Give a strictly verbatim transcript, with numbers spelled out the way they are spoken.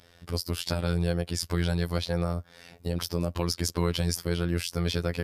po prostu szczere, nie wiem, jakieś spojrzenie właśnie na, nie wiem, czy to na polskie społeczeństwo, jeżeli już chcemy się tak